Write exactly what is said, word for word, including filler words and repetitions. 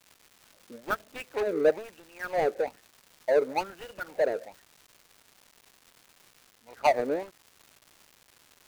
جب بھی کوئی نبی دنیا میں آتے ہیں اور منذر بن کر آتے ہیں، دیکھا انہیں